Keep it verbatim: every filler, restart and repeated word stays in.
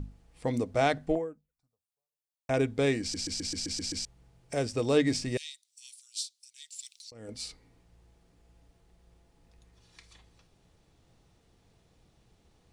from the backboard added base, as the Legacy eight offers an eight foot clearance.